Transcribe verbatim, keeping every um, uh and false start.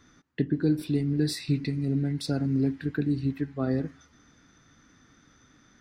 Typical flameless heating elements are an electrically heated wire.